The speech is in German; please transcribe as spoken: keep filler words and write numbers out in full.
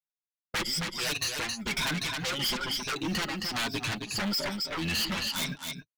Bekannt handelt es sich um international bekannte Songs aus Österreich.